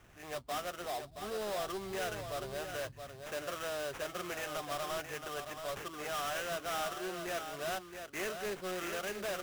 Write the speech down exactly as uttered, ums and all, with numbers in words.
நீங்க பாக்குறதுக்கு அவ்வளவு அருமையா இருக்கு பாருங்க. இந்த சென்டர் சென்டர் மீடியன்ல மரம் செட்டு வச்சு பசுமையா அழகா அருமையா இருக்குங்க. இயற்கை சூழல் நிறைந்த